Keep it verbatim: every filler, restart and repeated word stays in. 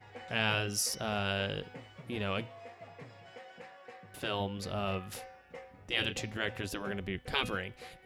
as uh, you know, a, films of the other two directors that we're going to be covering.